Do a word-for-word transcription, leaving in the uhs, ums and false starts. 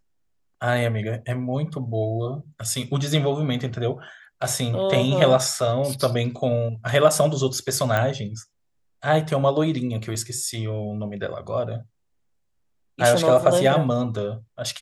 Ai, amiga, é muito boa. Assim, o desenvolvimento, entendeu? Assim, tem Uhum. relação também com a relação dos outros personagens. Ai, tem uma loirinha que eu esqueci o nome dela agora. Ah, eu Isso eu acho que não ela vou fazia a lembrar. Amanda. Acho